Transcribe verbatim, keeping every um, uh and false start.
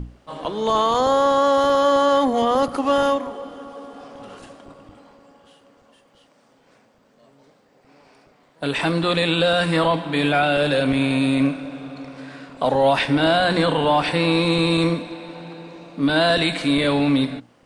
الله أكبر. الحمد لله رب العالمين الرحمن الرحيم مالك يوم الدين